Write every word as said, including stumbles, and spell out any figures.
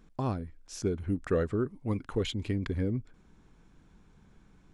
"I," said Hoopdriver when the question came to him.